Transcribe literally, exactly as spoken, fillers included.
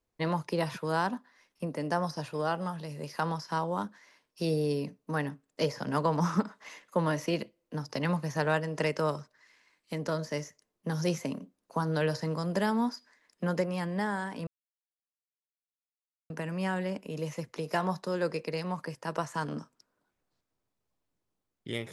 tenemos que ir a ayudar, intentamos ayudarnos, les dejamos agua y bueno, eso, ¿no? Como, como decir, nos tenemos que salvar entre todos. Entonces nos dicen, cuando los encontramos no tenían nada impermeable y les explicamos todo lo que creemos que está pasando. Y en